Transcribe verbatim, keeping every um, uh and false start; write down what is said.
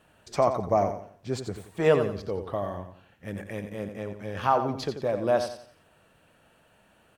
talk about just the feelings, though, Carl, and, and, and, and, and how we took that lesson